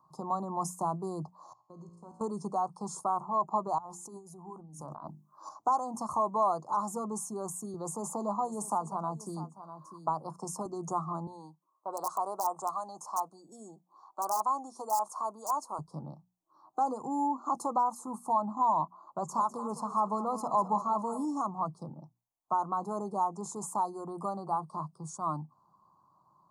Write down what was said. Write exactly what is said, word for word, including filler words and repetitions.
حاکمان مستبد و دیکتاتوری که در کشورها پا به عرصه ظهور می‌ذارند، بر انتخابات، احزاب سیاسی و سلسله‌های سلطنتی، بر اقتصاد جهانی و بالاخره بر جهان طبیعی و روندی که در طبیعت حاکمه. بله، او حتی بر طوفان‌ها و تغییر و تحولات آب و هوایی هم حاکمه، بر مدار گردش سیارگان در کهکشان